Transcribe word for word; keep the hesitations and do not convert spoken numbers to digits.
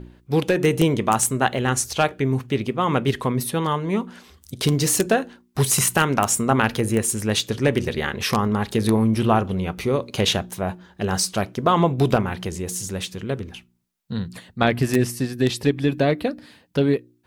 Burada dediğin gibi aslında Alan Strack bir muhbir gibi ama bir komisyon almıyor. İkincisi de bu sistem de aslında merkeziyetsizleştirilebilir. Yani şu an merkezi oyuncular bunu yapıyor. Keşef ve Alan Strack gibi ama bu da merkeziyetsizleştirilebilir. Hmm. Merkeziyetsizleştirebilir derken tabii